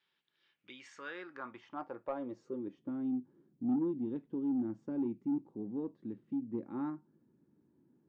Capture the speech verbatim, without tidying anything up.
בישראל גם בשנת אלפיים עשרים ושתיים מינוי דירקטורים נעשה לעתים קרובות לפי דעה